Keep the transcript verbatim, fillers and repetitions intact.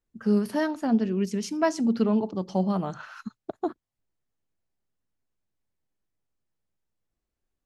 그 서양 사람들이 우리 집에 신발 신고 들어온 것보다 더 화나.